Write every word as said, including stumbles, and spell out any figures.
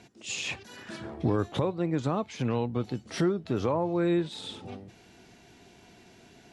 where clothing is optional, but the truth is always